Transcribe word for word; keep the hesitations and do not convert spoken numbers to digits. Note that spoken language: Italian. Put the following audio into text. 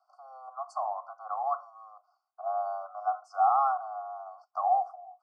che, non so, peperoni, eh, melanzane, il tofu,